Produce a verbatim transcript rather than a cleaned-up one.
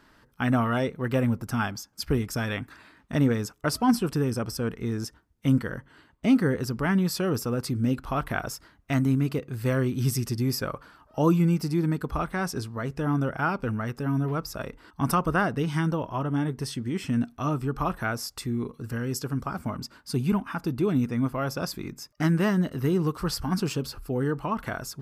I know, right? We're getting with the times. It's pretty exciting. Anyways, our sponsor of today's episode is Anchor. Anchor is a brand new service that lets you make podcasts, and they make it very easy to do so. All you need to do to make a podcast is right there on their app and right there on their website. On top of that, they handle automatic distribution of your podcasts to various different platforms, so you don't have to do anything with R S S feeds. And then they look for sponsorships for your podcast,